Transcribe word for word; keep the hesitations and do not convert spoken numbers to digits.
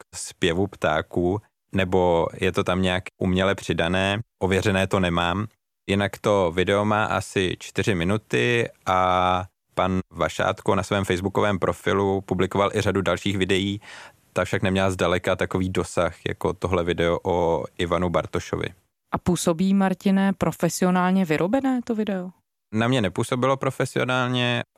zpěvu ptáků, nebo je to tam nějak uměle přidané, ověřené to nemám. Jinak to video má asi čtyři minuty a pan Vašátko na svém facebookovém profilu publikoval i řadu dalších videí, ta však neměla zdaleka takový dosah jako tohle video o Ivanu Bartošovi. A působí, Martine, profesionálně vyrobené to video? Na mě nepůsobilo profesionálně,